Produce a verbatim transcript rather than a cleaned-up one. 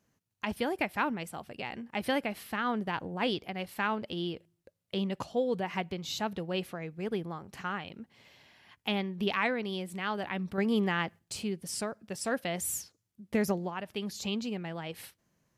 I feel like I found myself again. I feel like I found that light, and I found a a Nicole that had been shoved away for a really long time. And the irony is now that I'm bringing that to the sur- the surface, there's a lot of things changing in my life